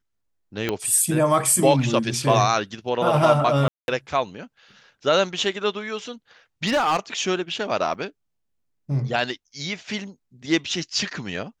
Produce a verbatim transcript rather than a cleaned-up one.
Ne ofiste? Sinemaksimum Box office şey. falan. Yani gidip oralara falan bakmana gerek kalmıyor. Zaten bir şekilde duyuyorsun. Bir de artık şöyle bir şey var abi. Hı. Yani iyi film diye bir şey çıkmıyor.